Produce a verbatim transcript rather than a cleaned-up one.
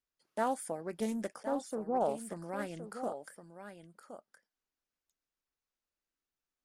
Balfour regained the closer role from Ryan Cook.